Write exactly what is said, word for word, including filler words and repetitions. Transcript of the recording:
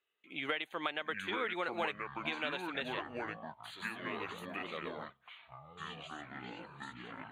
You ready for my number two, or do you want to, want to give another submission?